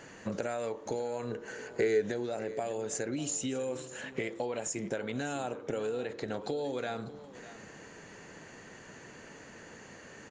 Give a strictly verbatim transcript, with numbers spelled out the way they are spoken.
encontrado con eh, deudas de pagos de servicios, eh, obras sin terminar, proveedores que no cobran.